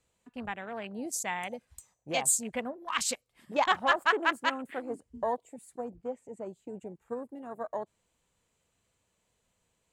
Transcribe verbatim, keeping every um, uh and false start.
talking about earlier, and you said yes. it's, you can wash it. Yeah, Halston is known for his ultra suede. This is a huge improvement over ultra